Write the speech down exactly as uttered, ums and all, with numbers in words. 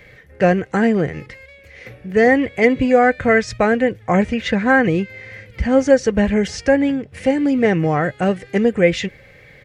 Gun Island. Then N P R correspondent Aarti Shahani tells us about her stunning family memoir of immigration.